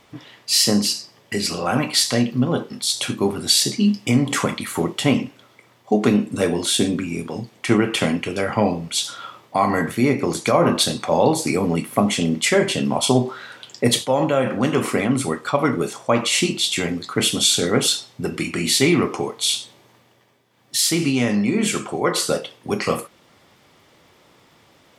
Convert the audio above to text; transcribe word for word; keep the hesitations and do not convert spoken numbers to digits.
since Islamic State militants took over the city in twenty fourteen, hoping they will soon be able to return to their homes. Armoured vehicles guarded Saint Paul's, the only functioning church in Mosul. Its bombed-out window frames were covered with white sheets during the Christmas service, the B B C reports. C B N News reports that Wycliffe